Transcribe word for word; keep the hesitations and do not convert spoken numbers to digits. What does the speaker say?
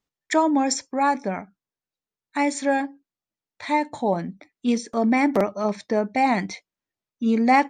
Jomer's brother, Ezra Tackone, is a member of the band Electric